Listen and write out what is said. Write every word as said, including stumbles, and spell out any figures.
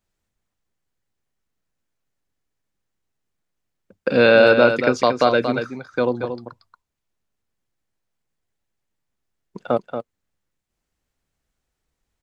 آه لا، انت كده صعبت على دين دين اختيارات برضه. آه.